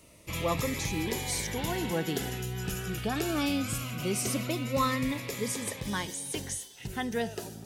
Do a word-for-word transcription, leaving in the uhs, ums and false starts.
Welcome to Storyworthy. You guys, this is a big one. This is my six hundredth